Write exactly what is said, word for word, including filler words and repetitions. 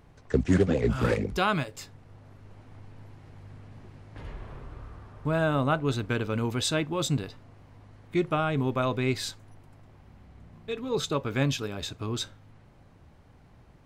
Computer mainframe. Oh, damn it. Well, that was a bit of an oversight, wasn't it? Goodbye, mobile base. It will stop eventually, I suppose.